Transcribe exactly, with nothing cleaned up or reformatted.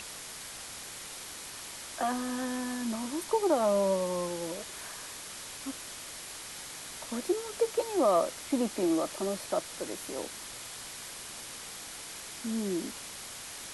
あー、どこだろう。個人的にはフィリピンは楽しかったですよ。うん。